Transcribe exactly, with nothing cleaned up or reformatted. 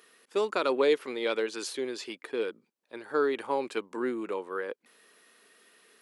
Phil got away from the others as soon as he could, and hurried home to brood over it.